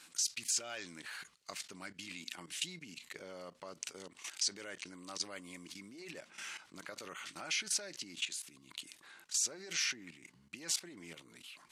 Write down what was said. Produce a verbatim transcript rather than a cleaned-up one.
специальных автомобилей-амфибий под собирательным названием «Емеля», на которых наши соотечественники совершили беспримерный